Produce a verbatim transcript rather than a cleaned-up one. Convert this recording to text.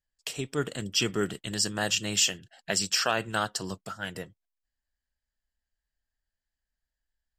capered and gibbered in his imagination as he tried not to look behind him.